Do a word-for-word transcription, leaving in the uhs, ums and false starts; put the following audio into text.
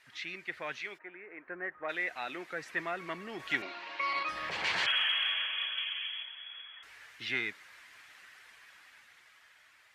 चीन के फौजियों के लिए इंटरनेट वाले आलों का इस्तेमाल ममनू क्यों? ये